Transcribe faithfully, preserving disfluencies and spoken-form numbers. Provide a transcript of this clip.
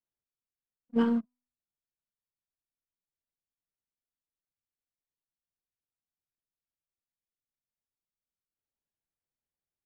Vâng.